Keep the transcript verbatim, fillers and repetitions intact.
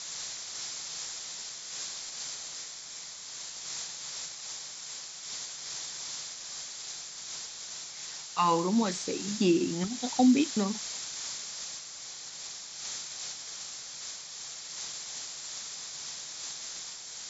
Ừ, đúng rồi, sĩ diện, tớ không biết nữa.